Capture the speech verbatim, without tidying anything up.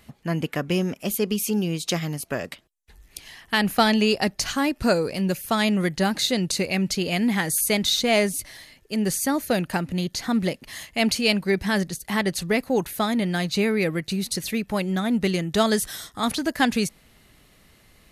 Nandika Bim, S A B C News, Johannesburg. And finally, a typo in the fine reduction to M T N has sent shares in the cell phone company tumbling. M T N Group has had its record fine in Nigeria reduced to three point nine billion dollars after the country's